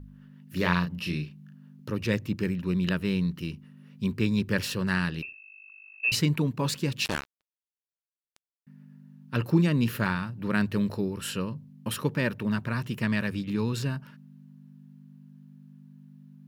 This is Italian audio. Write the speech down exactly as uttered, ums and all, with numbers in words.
viaggi, progetti per il duemilaventi, impegni personali. Mi sento un po' schiacciato. Alcuni anni fa, durante un corso, ho scoperto una pratica meravigliosa